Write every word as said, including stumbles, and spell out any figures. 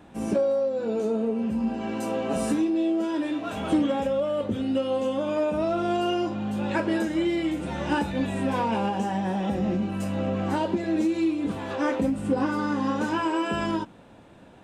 So I see me running through that open door. I believe I can fly. I believe I can fly.